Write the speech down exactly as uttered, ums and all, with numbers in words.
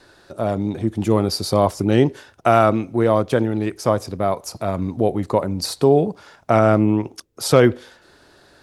um, who can join us this afternoon. Um, we are genuinely excited about um, what we've got in store. Um, so